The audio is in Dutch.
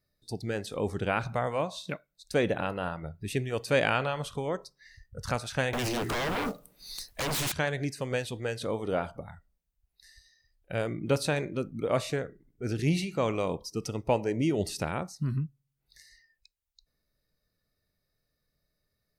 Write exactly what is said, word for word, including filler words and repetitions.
tot mens overdraagbaar was. Ja. Tweede aanname. Dus je hebt nu al twee aannames gehoord. Het gaat waarschijnlijk niet voorkomen. En het is waarschijnlijk niet van mens op mens overdraagbaar. Um, dat zijn, dat, als je het risico loopt dat er een pandemie ontstaat... Mm-hmm.